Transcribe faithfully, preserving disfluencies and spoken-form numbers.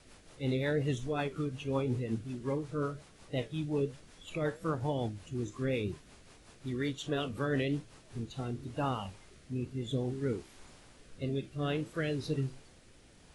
and ere his wife would join him, he wrote her that he would start for home to his grave. He reached Mount Vernon in time to die beneath his own roof, and with kind friends at his